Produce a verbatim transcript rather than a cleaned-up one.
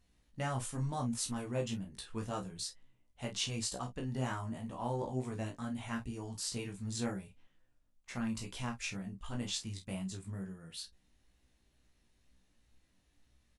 Now for months my regiment, with others, had chased up and down and all over that unhappy old state of Missouri, trying to capture and punish these bands of murderers.